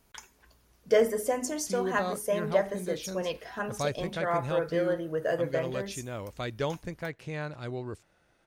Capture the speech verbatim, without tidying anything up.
Does the sensor still have the same deficits when it comes to interoperability with other vendors? I'm going to let you know. If I don't think I can, I will refer.